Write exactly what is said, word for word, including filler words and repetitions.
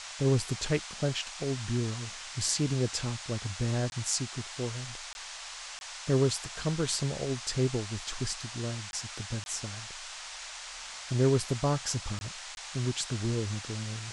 There was the tight-clenched old bureau, receding atop like a bad and secret forehead. There was the cumbersome old table with twisted legs at the bedside. And there was the box upon it, in which the will had lain.